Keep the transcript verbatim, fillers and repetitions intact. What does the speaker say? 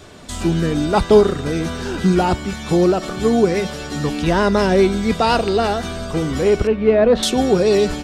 Su nella torre la piccola Prue lo chiama e gli parla con le preghiere sue.